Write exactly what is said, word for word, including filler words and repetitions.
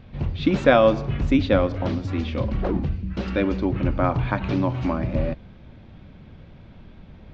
She sells seashells on the seashore. They were talking about hacking off my hair.